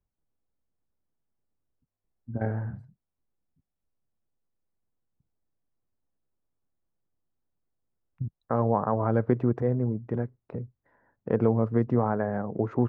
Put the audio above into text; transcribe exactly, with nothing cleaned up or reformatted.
ده او او على فيديو تاني ويديلك اللي هو فيديو على وشوش